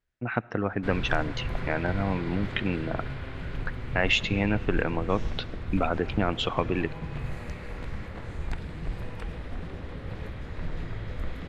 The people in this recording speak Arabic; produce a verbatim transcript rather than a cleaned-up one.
أنا حتى الواحد ده مش عندي، يعني أنا ممكن عشتي هنا في الإمارات بعدتني عن صحابي اللي